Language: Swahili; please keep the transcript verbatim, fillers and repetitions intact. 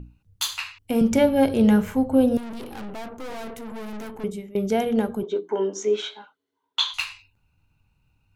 Entebbe ina fukwe nyingi ambapo watu huenda kujivinjari na kujipumzisha.